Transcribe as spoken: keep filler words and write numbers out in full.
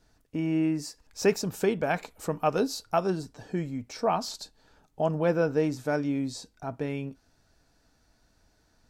is seek some feedback from others, others who you trust, on whether these values are being